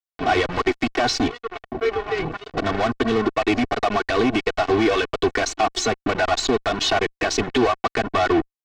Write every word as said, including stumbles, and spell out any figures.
Ayam modifikasi. Penemuan penyelundupan ini pertama kali diketahui oleh petugas Afsek Bandara Sultan Syarif Qasim kedua Pekanbaru